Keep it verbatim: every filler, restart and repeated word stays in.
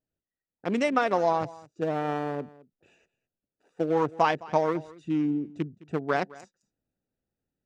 I mean, they might have lost uh, four or five cars to to to wrecks.